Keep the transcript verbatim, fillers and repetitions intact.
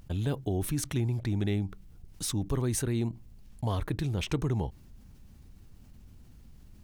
നല്ല office cleaning ടീമിനെയും സൂപ്പർവൈസറെയും മാർക്കറ്റിൽ നഷ്ടപ്പെടുമോ?